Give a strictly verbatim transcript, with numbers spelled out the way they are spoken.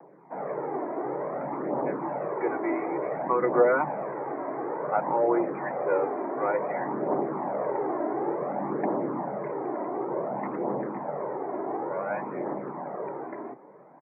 It's going to be photographed. I've always dreamed of right here. Right here.